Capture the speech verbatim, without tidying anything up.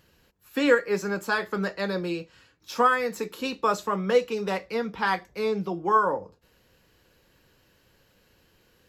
Fear is an attack from the enemy trying to keep us from making that impact in the world.